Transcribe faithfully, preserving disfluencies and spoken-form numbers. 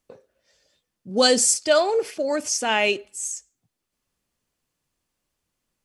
Was Stone Forsythe's